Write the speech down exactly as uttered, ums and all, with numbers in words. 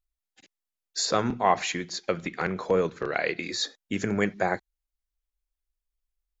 Some offshoots of the uncoiled varieties even went back